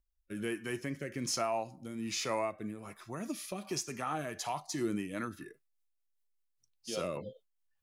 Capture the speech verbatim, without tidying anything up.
They they think they can sell. Then you show up and you're like, where the fuck is the guy I talked to in the interview? Yeah. So